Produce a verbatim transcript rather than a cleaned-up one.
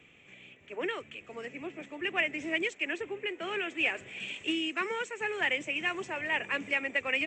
que bueno, que como decimos, pues cumple cuarenta y seis años, que no se cumplen todos los días. Y vamos a saludar, enseguida vamos a hablar ampliamente con ellos.